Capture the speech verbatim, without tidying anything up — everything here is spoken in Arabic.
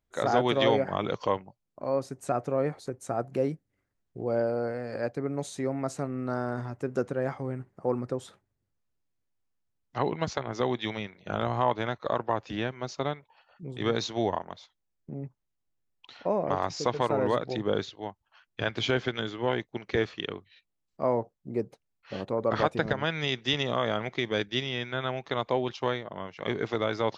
ساعات ازود يوم على رايح. الاقامة. اه ست ساعات رايح وست ساعات جاي، واعتبر نص يوم مثلا هتبدأ تريحه هنا أول ما توصل. هقول مثلا هزود يومين، يعني لو هقعد هناك اربع ايام مثلا يبقى مظبوط. اسبوع مثلا. مم. اه مع تبدأ السفر ترسى على والوقت أسبوع. يبقى اسبوع. يعني انت شايف ان اسبوع يكون كافي قوي؟ اه جدا، لو هتقعد أربع حتى أيام هنا. كمان يديني اه يعني ممكن يبقى يديني ان انا ممكن اطول شويه، أنا مش افرض عايز اقعد